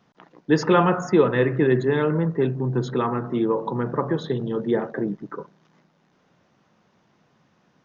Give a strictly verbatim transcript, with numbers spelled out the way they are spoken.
L'esclamazione richiede generalmente il punto esclamativo come proprio segno diacritico.